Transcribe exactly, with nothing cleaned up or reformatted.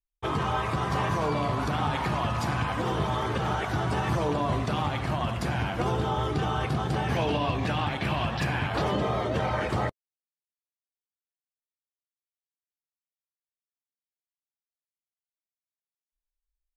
Prolonged eye contact. Prolonged eye contact. Prolonged eye contact. Prolonged eye contact. Prolonged eye contact. Prolonged eye contact.